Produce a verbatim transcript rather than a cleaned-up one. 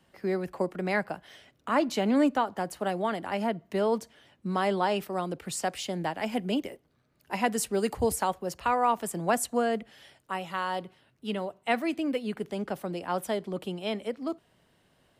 career with corporate America. I genuinely thought that's what I wanted. I had built my life around the perception that I had made it. I had this really cool Southwest Power office in Westwood. I had, you know, everything that you could think of from the outside looking in. It looked